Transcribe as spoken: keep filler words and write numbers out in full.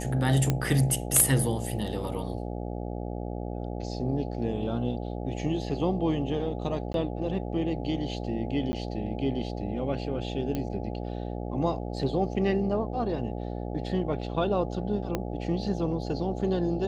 Çünkü bence çok kritik bir sezon finali var onun. Kesinlikle yani üçüncü sezon boyunca karakterler hep böyle gelişti, gelişti, gelişti. Yavaş yavaş şeyler izledik. Ama sezon finalinde var yani. Üçüncü bak hala hatırlıyorum. Üçüncü sezonun sezon finalinde